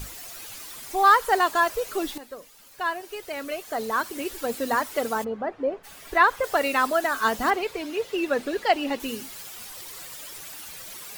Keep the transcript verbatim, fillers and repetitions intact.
હું આ સલાહકારથી ખુશ હતો કારણ કે તેમણે કલાક દીઠ વસૂલાત કરવાને બદલે પ્રાપ્ત પરિણામોના આધારે તેમની ફી વસૂલ કરી હતી.